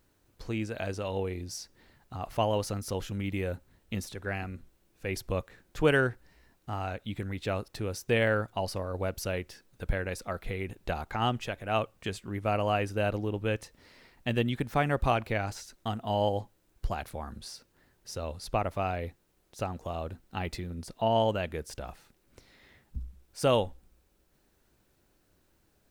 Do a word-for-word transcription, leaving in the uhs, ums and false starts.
Please, as always, uh, follow us on social media, Instagram, Facebook, Twitter. Uh, you can reach out to us there. Also, our website, the paradise arcade dot com. Check it out. Just revitalize that a little bit. And then you can find our podcast on all platforms. So Spotify, SoundCloud, iTunes, all that good stuff. So